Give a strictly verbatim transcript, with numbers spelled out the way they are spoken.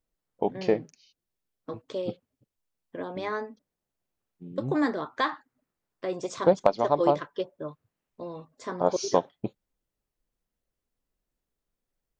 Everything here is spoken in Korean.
오케이. 음, 오케이. 그러면 음, 조금만 더 할까? 나 이제 잠 그래? 진짜 마지막 한 거의 판? 다 깼어. 어, 잠 거의 다 알았어.